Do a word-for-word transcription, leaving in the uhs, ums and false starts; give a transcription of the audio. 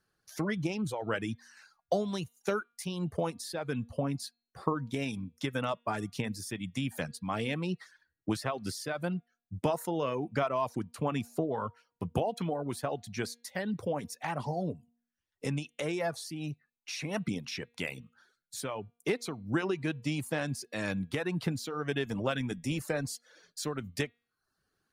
three games already, only thirteen point seven points per game given up by the Kansas City defense. Miami was held to seven. Buffalo got off with twenty-four, but Baltimore was held to just ten points at home in the A F C Championship game. So it's a really good defense, and getting conservative and letting the defense sort of dictate